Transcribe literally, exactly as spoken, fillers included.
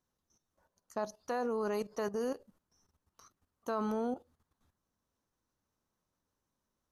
கர்த்தர் உரைத்தது புத்தமு